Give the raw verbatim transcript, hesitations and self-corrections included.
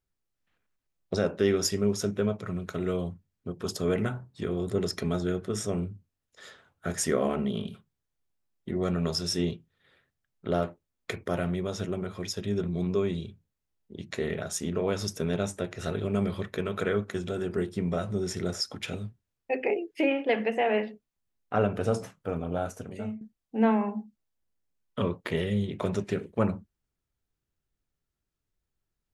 O sea, te digo, sí me gusta el tema, pero nunca lo me he puesto a verla. Yo de los que más veo, pues son acción y, y bueno, no sé si la que para mí va a ser la mejor serie del mundo y, y que así lo voy a sostener hasta que salga una mejor que no creo, que es la de Breaking Bad. No sé si la has escuchado. Ok, sí, la empecé a ver. Ah, la empezaste, pero no la has terminado. Sí. No, Ok, ¿y cuánto tiempo? Bueno,